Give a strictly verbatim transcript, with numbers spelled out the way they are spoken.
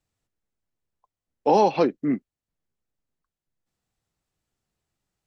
ああ、はい。うん。